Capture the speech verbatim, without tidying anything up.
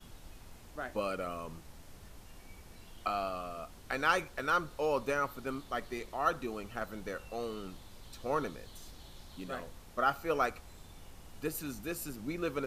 Right. But um, uh, and I and I'm all down for them, like they are doing, having their own tournaments, you know. Right. But I feel like this is this is we live in